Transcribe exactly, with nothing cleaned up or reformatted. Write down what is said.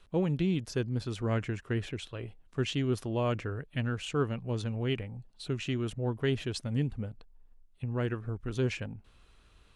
"Oh, indeed," said Missus Rogers graciously, for she was the lodger, and her servant was in waiting, so she was more gracious than intimate, in right of her position.